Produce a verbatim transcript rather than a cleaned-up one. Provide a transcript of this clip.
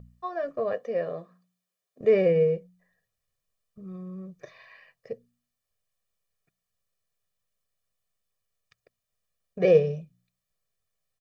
서운할 것 같아요. 네. 음. 그 네.